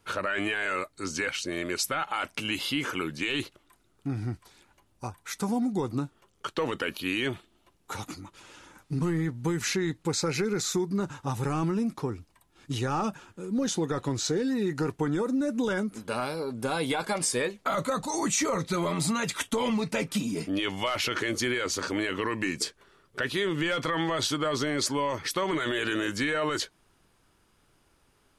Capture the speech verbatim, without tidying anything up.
Хороняю здешние места от лихих людей. Угу. А что вам угодно? Кто вы такие? Как? Мы бывшие пассажиры судна Авраам Линкольн. Я, мой слуга консель и гарпунер Нед Ленд. Да, да, я консель. А какого черта вам знать, кто мы такие? Не в ваших интересах мне грубить. Каким ветром вас сюда занесло? Что вы намерены делать?